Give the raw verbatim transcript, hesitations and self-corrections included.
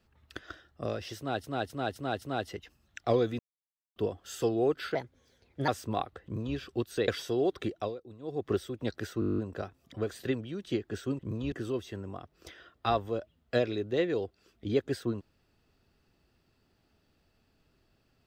шістнадцять, шістнадцять, але він то солодше на смак, ніж оцей. Теж солодкий, але у нього присутня кислинка. В Extreme Beauty кислинки ні зовсім нема. А в Early Devil є кислинка.